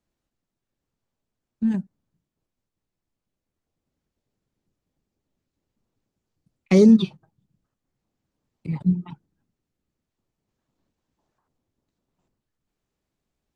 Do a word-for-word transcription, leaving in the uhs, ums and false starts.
مم. حلو.